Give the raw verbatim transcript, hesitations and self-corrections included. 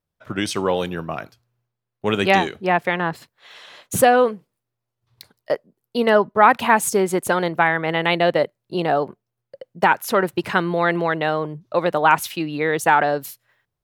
producer role in your mind? What do they yeah, do? Yeah, fair enough. So, uh, you know, broadcast is its own environment. And I know that, you know, that's sort of become more and more known over the last few years out of